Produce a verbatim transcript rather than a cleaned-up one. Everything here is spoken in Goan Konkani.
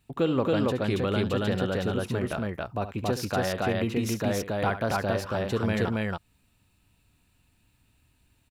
मुखेल लोकांच्या केबलांच्या चॅनलाचेरूच मेळटा, बाकीच्या स्कायाचे, डीटी स्काय, टाटा स्काय हांचेर मेळना.